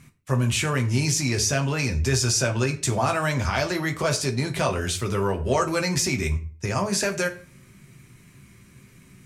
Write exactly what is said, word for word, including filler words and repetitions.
From ensuring easy assembly and disassembly to honoring highly requested new colors for their award-winning seating, they always have their